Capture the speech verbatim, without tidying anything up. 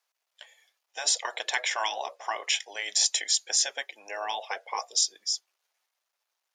This architectural approach leads to specific neural hypotheses.